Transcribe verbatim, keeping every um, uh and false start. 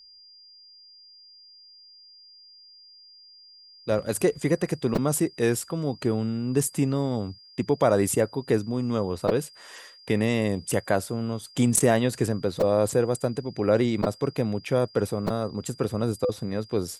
Claro, es que fíjate que Tulum sí es como que un destino tipo paradisiaco que es muy nuevo, ¿sabes? Tiene, si acaso, unos quince años que se empezó a hacer bastante popular y más porque muchas personas, muchas personas de Estados Unidos pues